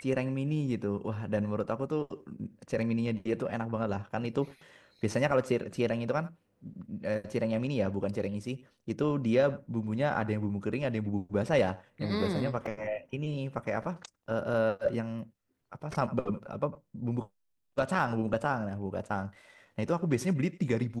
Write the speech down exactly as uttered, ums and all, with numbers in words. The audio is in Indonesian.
cireng mini gitu. Wah, dan menurut aku tuh cireng mininya dia tuh enak banget lah. Kan itu biasanya kalau cir cireng itu kan eh, cireng yang mini ya, bukan cireng isi. Itu dia bumbunya ada yang bumbu kering, ada yang bumbu basah ya. Yang bumbu basahnya Mm-mm. pakai ini, pakai apa? Eh, eh, yang apa sam- apa bumbu kacang, bumbu kacang. Nah, bumbu kacang. Nah, itu aku biasanya beli tiga ribu